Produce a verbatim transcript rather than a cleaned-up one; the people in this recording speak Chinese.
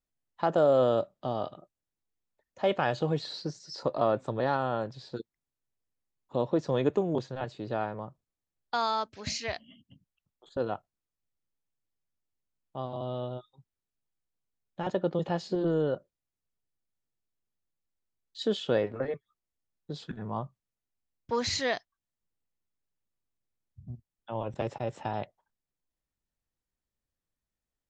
它的呃，它一般来说会是从呃怎么样，就是呃会从一个动物身上取下来吗？呃，不是，是的。呃，那这个东西它是是水类吗？是水吗？不是，嗯，让我再猜猜。